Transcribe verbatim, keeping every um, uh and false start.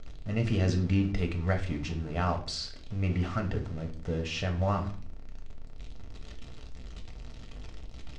and if he has indeed taken refuge in the Alps, he may be hunted like the chamois.